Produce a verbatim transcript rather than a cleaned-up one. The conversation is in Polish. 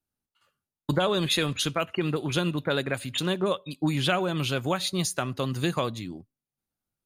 "Udałem się przypadkiem do urzędu telegraficznego i ujrzałem, że właśnie stamtąd wychodził."